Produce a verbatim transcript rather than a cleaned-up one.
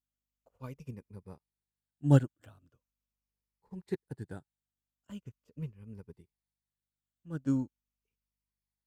ꯈ꯭ꯋꯥꯏꯗꯒꯤ ꯅꯛꯅꯕ ꯃꯔꯨꯞ ꯔꯥꯝꯗꯣ ꯈꯣꯡꯆꯠ ꯑꯗꯨꯗ ꯑꯩꯒ ꯆꯠꯃꯤꯟꯅꯔꯝꯂꯕꯗꯤ ꯃꯗꯨ